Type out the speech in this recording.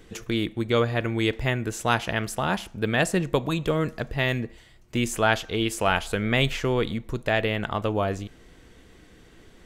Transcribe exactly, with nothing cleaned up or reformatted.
we, we go ahead and we append the slash m slash, the message, but we don't append the slash e slash. So make sure you put that in, otherwise